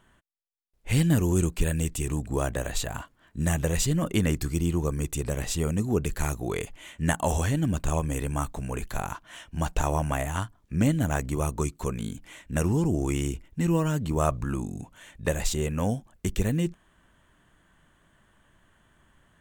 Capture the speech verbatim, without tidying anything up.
Hena rũĩ rũkiranĩtie rungu wa ndaraca, na ndaraca ĩno ĩna itugĩ irũgamĩtie ndaraca ĩyo nĩguo ndĩkagwe, na oho hena matawa merĩ ma kũmũrĩka. Matawa maya mena rangi wa ngoikoni, na ruo rũĩ nĩ rwa rangi wa blue. Ndaraca ĩno ĩkiranĩtie